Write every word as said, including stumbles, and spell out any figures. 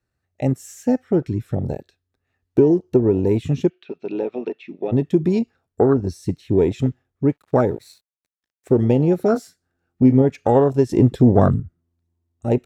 And separately from that, build the relationship to the level that you want it to be or the situation requires. For many of us, we merge all of this into one. I